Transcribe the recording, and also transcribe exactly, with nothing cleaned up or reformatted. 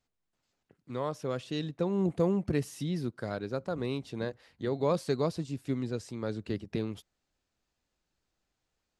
Nossa, eu achei ele tão, tão preciso, cara, exatamente, né? E eu gosto, você gosta de filmes assim, mais o quê? Que tem um